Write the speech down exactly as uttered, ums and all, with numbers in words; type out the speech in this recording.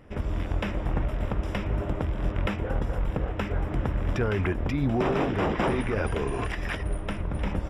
Time to de-worm the Big Apple.